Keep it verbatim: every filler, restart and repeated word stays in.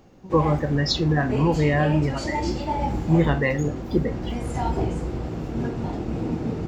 Port international Montréal Mirabel, Mirabel, Québec.